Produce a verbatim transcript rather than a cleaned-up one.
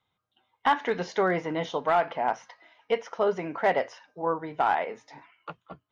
After the story's initial broadcast, its closing credits were revised.